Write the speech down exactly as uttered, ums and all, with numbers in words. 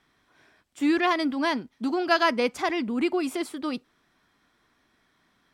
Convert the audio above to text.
주유를 하는 동안 누군가가 내 차를 노리고 있을 수도 있다.